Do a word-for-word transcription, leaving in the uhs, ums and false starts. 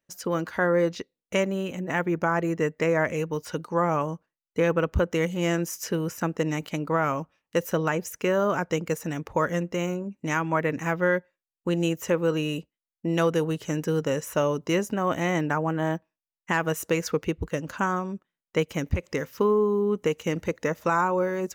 to encourage any and everybody that they are able to grow. They're able to put their hands to something that can grow. It's a life skill. I think it's an important thing. Now more than ever, we need to really know that we can do this. So there's no end. I want to have a space where people can come. They can pick their food. They can pick their flowers.